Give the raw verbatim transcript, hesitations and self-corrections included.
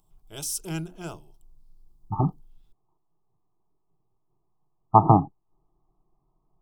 S N L. Ajá. Ajá.